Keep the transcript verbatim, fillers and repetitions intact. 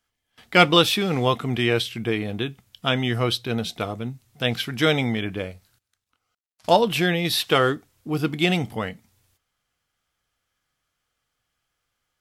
God bless you and welcome to Yesterday Ended. I'm your host, Dennis Dobbin. Thanks for joining me today. All journeys start with a beginning point.